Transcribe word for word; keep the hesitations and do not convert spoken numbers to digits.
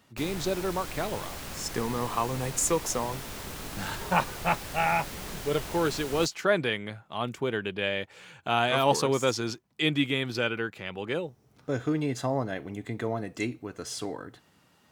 Games editor Mark Caleron. Still no Hollow Knight Silksong. But of course, it was trending on Twitter today. Uh, also with us is indie games editor Campbell Gill. But who needs Hollow Knight when you can go on a date with a sword?